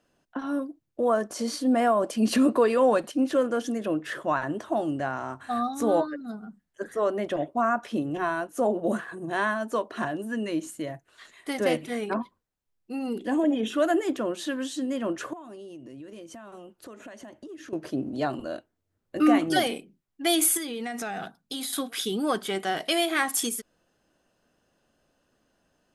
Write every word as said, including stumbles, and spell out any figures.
啊，我其实没有听说过，因为我听说的都是那种传统的，做哦，做那种花瓶啊，做碗啊，做盘子那些。对对对，然对，后嗯，然后你说的那种是不是那种创意的，有点像做出来像艺术品一样的呃概嗯，念？对，类似于那种艺术品，我觉得，因为它其实